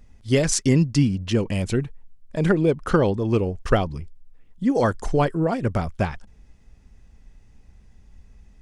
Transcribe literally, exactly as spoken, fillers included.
"Yes, indeed," Jo answered, and her lip curled a little proudly. "You are quite right about that."